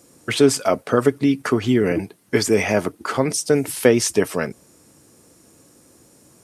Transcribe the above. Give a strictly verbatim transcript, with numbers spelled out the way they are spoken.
Forces are perfectly coherent if they have a constant phase difference.